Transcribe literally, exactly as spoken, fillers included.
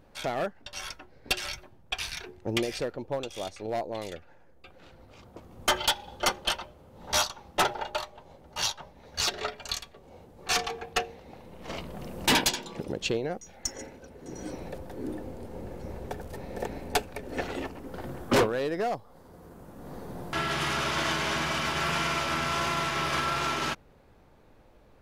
power and makes our components last a lot longer. Put my chain up. We're ready to go.